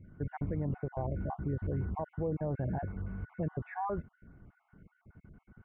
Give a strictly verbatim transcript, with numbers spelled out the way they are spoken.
for jumping into the water, obviously. You probably know that. And the trout